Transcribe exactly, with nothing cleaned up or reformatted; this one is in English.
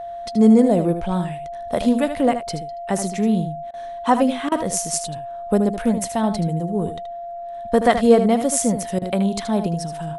Ninillo replied that he recollected as a dream having had a sister when the prince found him in the wood, but that he had never since heard any tidings of her.